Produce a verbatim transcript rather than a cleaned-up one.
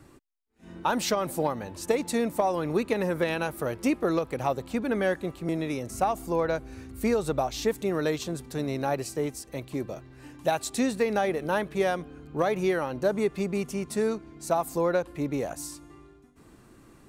I'm Sean Foreman. Stay tuned following Weekend in Havana for a deeper look at how the Cuban-American community in South Florida feels about shifting relations between the United States and Cuba. That's Tuesday night at nine p m right here on W P B T two, South Florida P B S.